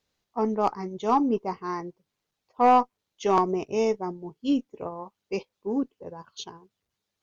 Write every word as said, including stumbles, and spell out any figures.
آن را انجام می‌دهند تا جامعه و محیط را بهبود ببخشند.